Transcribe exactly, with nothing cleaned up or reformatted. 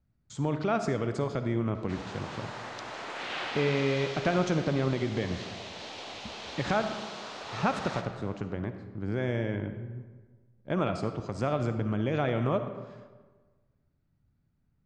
שמאל קלאסי, אבל לצורך הדיון הפוליטי של עכשיו. הטענות של נתניהו נגד בנט. אחד, הבטחת הבחירות של בנט, וזה אין מה לעשות, הוא חזר על זה במלא רעיונות,